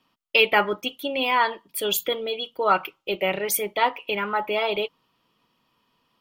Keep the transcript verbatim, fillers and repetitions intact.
Eta botikinean txosten medikoak eta errezetak eramatea ere gauza da.